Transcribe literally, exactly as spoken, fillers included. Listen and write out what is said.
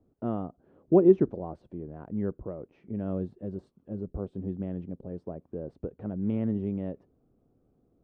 Uh, what is your philosophy of that and your approach, you know, as, as a, as a person who's managing a place like this, but kind of managing it